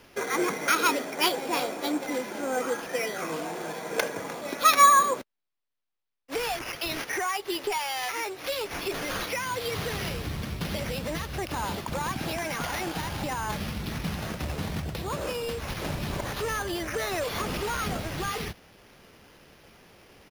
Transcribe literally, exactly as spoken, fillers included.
I had a great day. Thank you for the experience. Hello! This is Crikey Cam. And this is Australia Zoo. There's even Africa, right here in our own backyard. Look, Australia Zoo, a smile is like...